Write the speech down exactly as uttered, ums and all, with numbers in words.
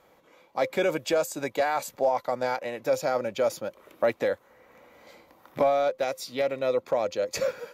I could have adjusted the gas block on that, and it does have an adjustment right there. But that's yet another project.